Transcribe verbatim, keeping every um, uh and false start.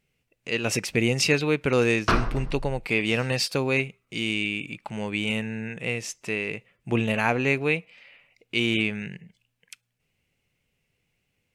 eh, las experiencias, güey, pero desde un punto como que bien honesto, güey, y, y como bien, este, vulnerable, güey, y,